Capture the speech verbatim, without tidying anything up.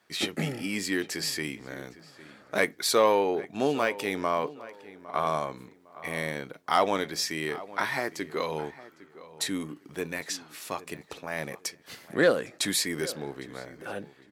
it should be easier to see, man. Like, so Moon Knight came out, um, and I wanted to see it. I had to go to the next fucking planet. Really? To see this movie, man. Uh,